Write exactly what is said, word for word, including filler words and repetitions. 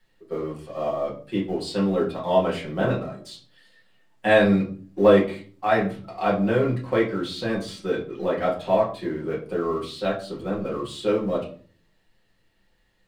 of uh, people similar to Amish and Mennonites. And like I've I've known Quakers since that like I've talked to that there are sects of them that are so much